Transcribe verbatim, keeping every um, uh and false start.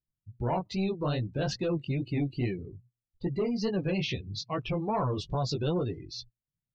Brought to you by Invesco Q Q Q. Today's innovations are tomorrow's possibilities.